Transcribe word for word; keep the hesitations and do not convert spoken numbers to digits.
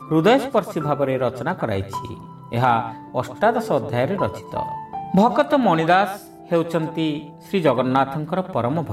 हृदयस्पर्शी भाव में रचना कराई। यह अष्टादश अध्याय रचित। भगत मणिदास हेउचंती श्री जगन्नाथंकर परम